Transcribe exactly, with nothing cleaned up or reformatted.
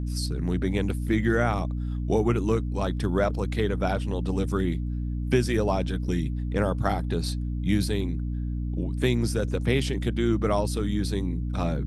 and we began to figure out what would it look like to replicate a vaginal delivery physiologically in our practice using things that the patient could do, but also using uh,